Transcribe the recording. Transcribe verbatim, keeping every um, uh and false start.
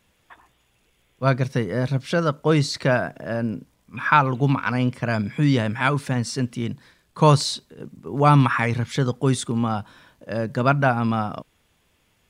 waa gartay rabshada qoyska maxaa lagu macnayn karaa muxuu yahay maxaa u fahansantiin koos waa maxay rabshada qoysku ma gabadha ama